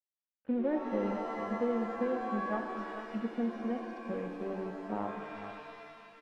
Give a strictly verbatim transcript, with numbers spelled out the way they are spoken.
Conversely, if it is built from dust, it becomes necessary to release stars.